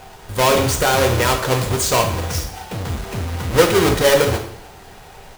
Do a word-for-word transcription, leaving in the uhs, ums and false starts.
Volume styling now comes with softness. Working with tandem